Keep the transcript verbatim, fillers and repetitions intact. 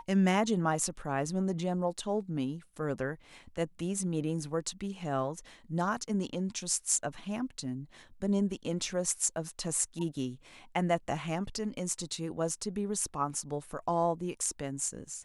Imagine my surprise when the general told me, further, that these meetings were to be held not in the interests of Hampton, but in the interests of Tuskegee, and that the Hampton Institute was to be responsible for all the expenses.